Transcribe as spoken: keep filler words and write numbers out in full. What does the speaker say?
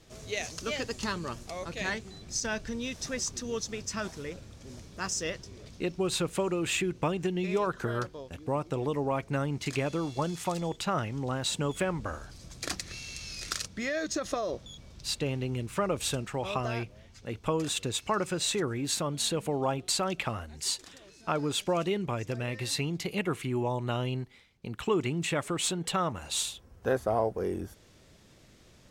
Yeah. Look yes. at the camera. Okay. okay. Sir, can you twist towards me totally? That's it. It was a photo shoot by The New Yorker Incredible. that brought the Little Rock Nine together one final time last November. Beautiful. Standing in front of Central oh, High, that. they posed as part of a series on civil rights icons. I was brought in by the magazine to interview all nine, including Jefferson Thomas. That's always